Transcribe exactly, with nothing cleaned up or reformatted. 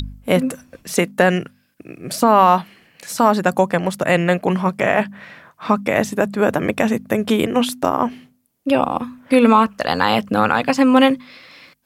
Että sitten saa, saa sitä kokemusta ennen kuin hakee, hakee sitä työtä, mikä sitten kiinnostaa. Joo, kyllä mä ajattelen näin, että ne on aika semmoinen